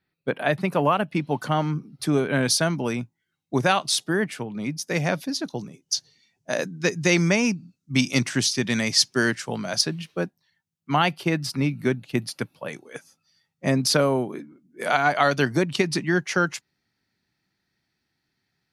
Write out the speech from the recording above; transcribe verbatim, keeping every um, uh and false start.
But I think a lot of people come to an assembly without spiritual needs. They have physical needs. Uh, they, they may be interested in a spiritual message, but my kids need good kids to play with. And so uh, are there good kids at your church?